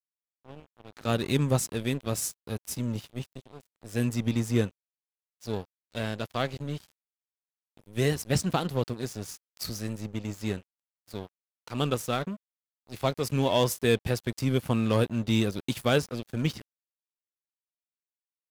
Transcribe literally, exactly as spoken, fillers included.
oder gerade eben was erwähnt, was äh, ziemlich wichtig ist, sensibilisieren. So, äh, da frage ich mich, wes- wessen Verantwortung ist es, zu sensibilisieren? So, kann man das sagen? Ich frage das nur aus der Perspektive von Leuten, die, also ich weiß, also für mich